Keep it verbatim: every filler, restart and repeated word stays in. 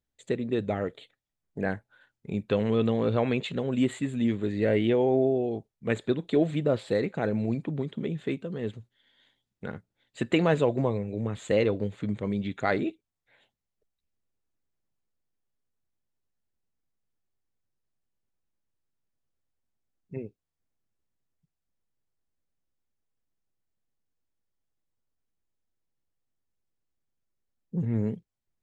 Master in the Dark, né? Então eu não, eu realmente não li esses livros. E aí eu, mas pelo que eu vi da série, cara, é muito, muito bem feita mesmo, né? Você tem mais alguma, alguma série, algum filme pra me indicar aí? Hum. Uhum.